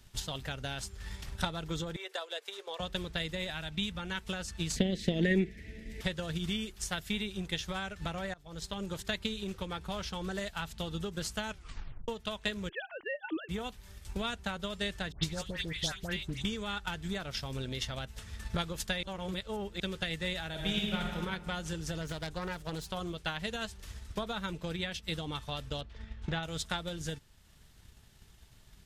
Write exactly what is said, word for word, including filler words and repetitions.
سال کرده است. خبرگزاری دولتی امارات متحده عربی به نقل از عیسی سالم هداهیری سفیر این کشور برای افغانستان گفته که این کمک ها شامل هفتاد و دو بستر، دو اتاق مجهزات و تعداد تجهیزات طبی و ادویه را شامل می شود. و گفته آرام او متحده عربی و کمک به زلزله زدگان افغانستان متحد است و به همکاریش ادامه خواهد داد. در روز قبل زد